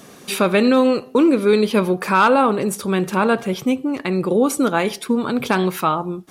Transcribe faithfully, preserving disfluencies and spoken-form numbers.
Durch Verwendung ungewöhnlicher vokaler und instrumentaler Techniken einen großen Reichtum an Klangfarben.